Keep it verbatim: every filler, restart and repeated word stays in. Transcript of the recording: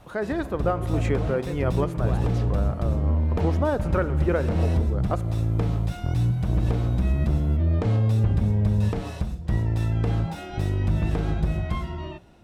Хозяйство, в данном случае это не областная структура, а окружная, центрального федерального округа. А...